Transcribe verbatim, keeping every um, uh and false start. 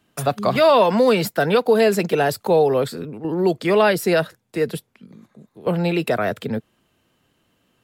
Muistatko? Joo, muistan. Joku helsinkiläiskoulu, lukiolaisia tietysti, on niin ikärajatkin nyt.